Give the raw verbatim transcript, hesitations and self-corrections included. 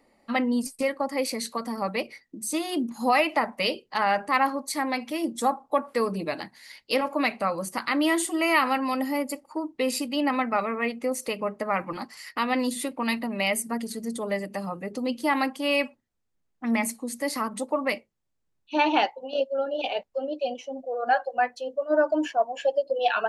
আমার নিজের কথাই শেষ কথা হবে, যে এই ভয়টাতে আহ, তারা হচ্ছে আমাকে জব করতেও দিবে না, এরকম একটা অবস্থা। আমি আসলে আমার মনে হয় যে খুব বেশি দিন আমার বাবার বাড়িতেও স্টে করতে পারবো না। আমার নিশ্চয়ই কোনো একটা মেস বা কিছুতে চলে যেতে হবে। তুমি কি আমাকে মেস খুঁজতে সাহায্য করবে? হ্যাঁ হ্যাঁ, তুমি এগুলো নিয়ে একদমই টেনশন করো না। তোমার যে কোনো রকম সমস্যাতে তুমি আমাকে